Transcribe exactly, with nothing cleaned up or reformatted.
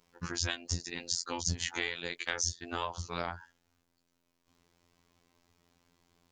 represented in Scottish Gaelic as Fionnachla.